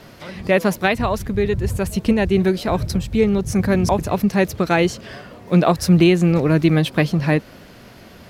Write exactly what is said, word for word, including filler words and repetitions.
der etwas breiter ausgebildet ist, dass die Kinder den wirklich auch zum Spielen nutzen können, auch als Aufenthaltsbereich und auch zum Lesen oder dementsprechend halt